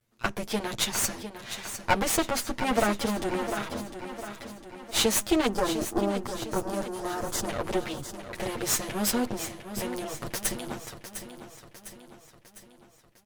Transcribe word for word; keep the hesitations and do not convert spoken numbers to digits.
A teď je na čase, aby se postupně vrátilo do normálu. Šesti nedělí je poměrně náročné období, které by se rozhodně nemělo podceňovat.